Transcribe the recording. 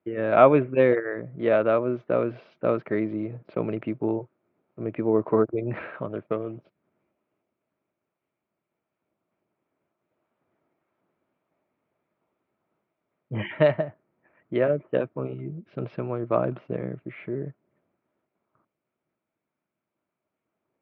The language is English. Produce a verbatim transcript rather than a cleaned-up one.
Yeah, I was there. Yeah, that was that was that was crazy. So many people, so many people recording on their phones. Yeah, it's definitely some similar vibes there for sure.